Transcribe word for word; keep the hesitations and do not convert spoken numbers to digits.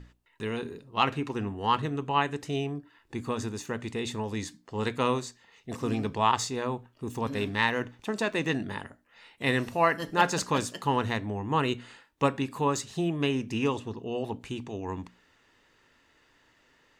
There are a lot of people didn't want him to buy the team because of this reputation, all these politicos, including de Blasio, who thought they mattered. Turns out they didn't matter. And in part, not just because Cohen had more money, but because he made deals with all the people who were